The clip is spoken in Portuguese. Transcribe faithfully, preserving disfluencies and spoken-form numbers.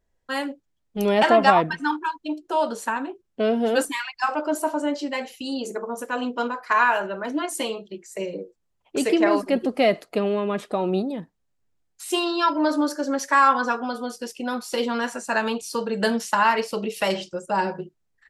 É, Não é a é tua legal, mas vibe. não para o tempo todo, sabe? Tipo Aham. assim, é legal para quando você tá fazendo atividade física, para quando você tá limpando a casa, mas não é sempre que você, que E você que quer música tu ouvir. quer? Tu quer uma mais calminha? Sim, algumas músicas mais calmas, algumas músicas que não sejam necessariamente sobre dançar e sobre festa, sabe?